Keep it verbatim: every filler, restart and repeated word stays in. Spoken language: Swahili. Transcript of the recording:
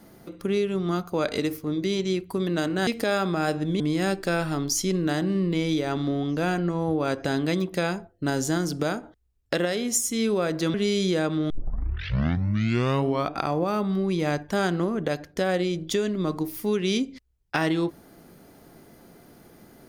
Aprili mwaka wa elfu mbili kumi na nane katika maadhimisho miaka hamsini na nne ya muungano wa Tanganyika na Zanzibar, Rais wa Jamhuri ya Muungano wa awamu ya tano Daktari John Magufuli alio